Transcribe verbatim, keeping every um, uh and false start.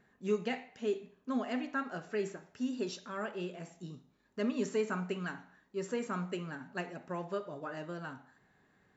you get paid. No, every time a phrase, ah, P H R A S E. That mean you say something lah. You say something lah, like a proverb or whatever lah.